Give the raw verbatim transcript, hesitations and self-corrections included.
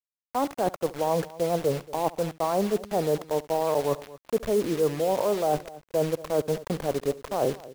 Contracts of long standing often bind the tenant or borrower to pay either more or less than the present competitive price.